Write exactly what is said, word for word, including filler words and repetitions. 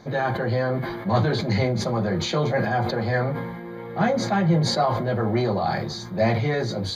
after him. Mothers named some of their children after him. Einstein himself never realized that his